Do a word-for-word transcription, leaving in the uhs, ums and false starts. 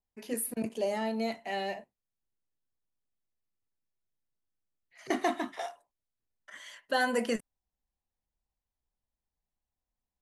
Kesinlikle yani e, ben de